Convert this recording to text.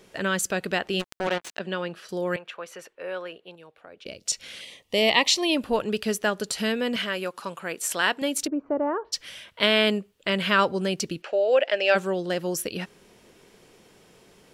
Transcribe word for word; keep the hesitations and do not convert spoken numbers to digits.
and I spoke about the importance of knowing flooring choices early in your project. They're actually important because they'll determine how your concrete slab needs to be set out and, and how it will need to be poured and the overall levels that you have